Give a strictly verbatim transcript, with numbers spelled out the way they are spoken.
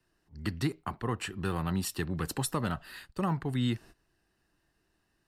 Kdy a proč byla na místě vůbec postavena, to nám poví